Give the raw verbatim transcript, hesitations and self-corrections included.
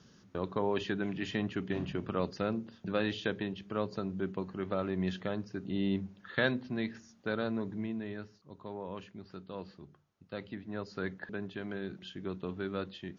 Około siedemdziesiąt pięć procent, dwadzieścia pięć procent by pokrywali mieszkańcy i chętnych z terenu gminy jest około osiemset osób. I taki wniosek będziemy przygotowywać